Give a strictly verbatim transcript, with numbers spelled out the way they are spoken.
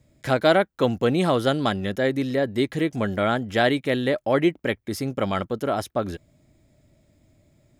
खाकाराक company हावसान मान्यताय दिल्ल्या देखरेख मंडळान जारी केल्लें ऑडिट प्रॅक्टिसिंग प्रमाणपत्र आसपाक जाय.